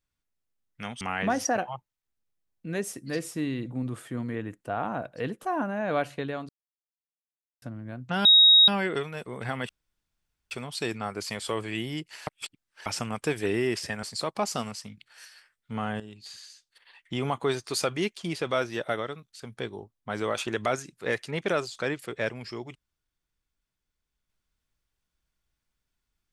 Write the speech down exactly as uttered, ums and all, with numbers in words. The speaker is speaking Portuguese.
Não, mas Mas será, nesse, nesse segundo filme ele tá? Ele tá, né? Eu acho que ele é um dos, se eu não me engano. não, não, eu, eu ne- eu realmente eu não sei nada assim, eu só vi passando na T V, cena assim, só passando assim. Mas e uma coisa, tu sabia que isso é baseado, agora você me pegou, mas eu acho que ele é base, é que nem Piratas do Caribe, foi- era um jogo